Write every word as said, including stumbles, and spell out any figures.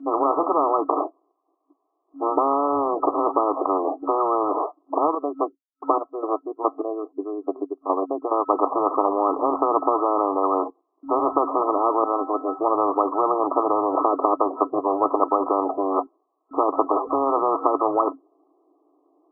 Well, look at that, like, man, come on, fire tonight. I have a big quite a few of people up to eighty degrees that you could probably think of, like a Finish one oh one, and some of the programs in there were, there's a section of an algorithm, which is one of those, like, really intimidating hot topics for people looking to break into, try to pursue of those type of white